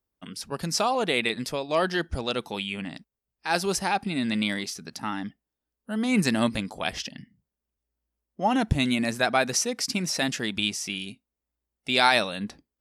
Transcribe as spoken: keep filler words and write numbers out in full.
were consolidated into a larger political unit, as was happening in the Near East at the time, remains an open question. One opinion is that by the sixteenth century B C, the island,